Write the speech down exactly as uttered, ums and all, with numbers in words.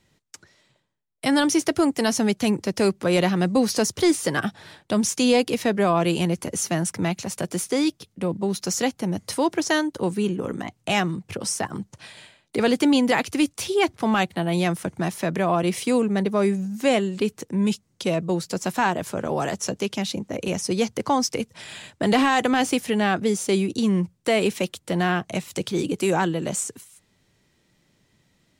En av de sista punkterna som vi tänkte ta upp var ju det här med bostadspriserna. De steg i februari enligt svensk mäklarstatistik, då bostadsrätter med två procent och villor med en procent. Det var lite mindre aktivitet på marknaden jämfört med februari i fjol, men det var ju väldigt mycket bostadsaffärer förra året, så att det kanske inte är så jättekonstigt. Men det här, de här siffrorna visar ju inte effekterna efter kriget. Det är ju alldeles